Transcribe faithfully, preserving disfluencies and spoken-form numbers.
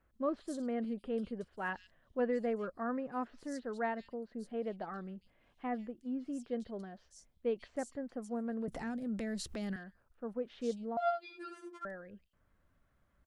Most of the men who came to the flat, whether they were army officers or radicals who hated the army, had the easy gentleness, the acceptance of women without embarrassed banner, for which she had long prairie.